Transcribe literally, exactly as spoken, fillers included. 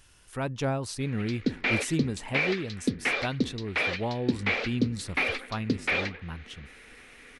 Fragile scenery would seem as heavy and substantial as the walls and beams of the finest old mansion.